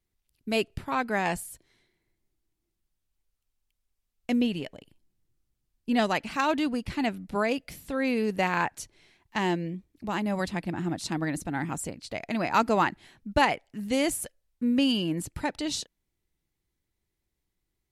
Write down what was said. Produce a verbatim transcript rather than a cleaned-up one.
make progress immediately. You know, like how do we kind of break through that? Um, well, I know we're talking about how much time we're going to spend on our house each day. Anyway, I'll go on. But this means prep dish.